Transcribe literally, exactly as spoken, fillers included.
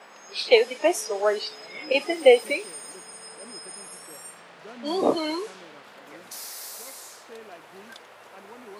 cheio de pessoas, entendessem? Uhum.